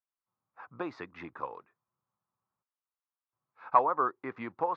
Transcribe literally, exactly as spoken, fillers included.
Basic G-code. However, if you post